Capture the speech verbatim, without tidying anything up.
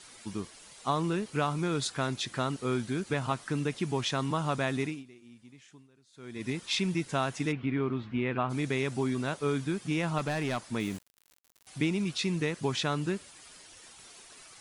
oldu. Anlı, Rahmi Özkan Çıkan öldü ve hakkındaki boşanma haberleri ile ilgili şunları söyledi: "Şimdi tatile giriyoruz diye Rahmi Bey'e boyuna öldü diye haber yapmayın. Benim için de boşandı